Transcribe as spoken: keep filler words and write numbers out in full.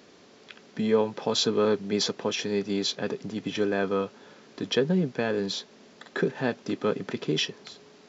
Beyond possible missed opportunities at the individual level the gender imbalance could have deeper implications